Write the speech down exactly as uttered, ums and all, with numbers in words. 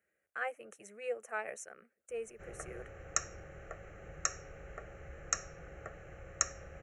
I think he's real tiresome, Daisy pursued.